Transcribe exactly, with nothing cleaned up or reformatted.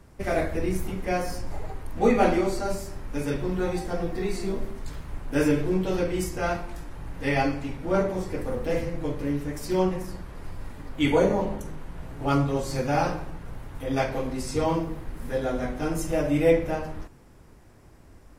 características muy valiosas desde el punto de vista nutricio, desde el punto de vista de anticuerpos que protegen contra infecciones. Y bueno, cuando se da en la condición de la lactancia directa,